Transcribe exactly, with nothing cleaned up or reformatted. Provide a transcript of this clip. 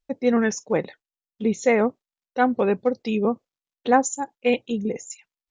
que tiene una escuela, liceo, campo deportivo, plaza e iglesia.